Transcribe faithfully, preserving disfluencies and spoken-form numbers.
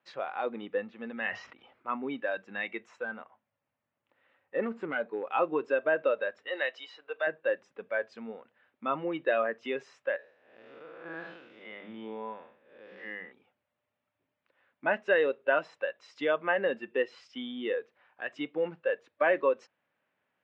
So agni Benjamin Masti, Mamuida denied Stano. Enutamago, Ago Zabado that's energy to the bad that's the bad moon. Mamuida had just that. Matzayo dusted, job managed the best years, at the bomb that's by God's.